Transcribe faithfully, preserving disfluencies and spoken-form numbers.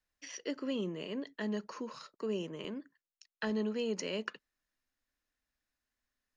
Y gwenyn yn y cwch gwenyn, yn enwedig